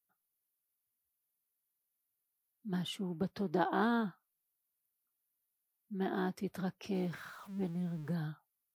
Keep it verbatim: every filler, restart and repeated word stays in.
משהו בתודעה מעט התרכך ונרגע.